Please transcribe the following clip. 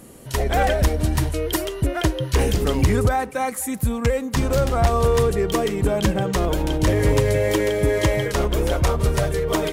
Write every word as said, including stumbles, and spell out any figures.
From Uber taxi to Range Rover, oh, the boy don't hammer. Oh. Hey,